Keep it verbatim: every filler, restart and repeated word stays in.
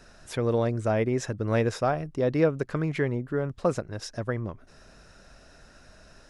As her little anxieties had been laid aside, the idea of the coming journey grew in pleasantness every moment.